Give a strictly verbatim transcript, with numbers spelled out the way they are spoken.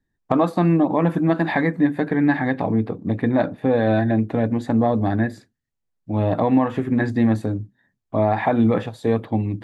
انا اصلا ولا في دماغي الحاجات دي، فاكر انها حاجات عبيطه، لكن لا فعلا طلعت. مثلا بقعد مع ناس واول مره اشوف الناس دي مثلا، واحلل بقى شخصياتهم،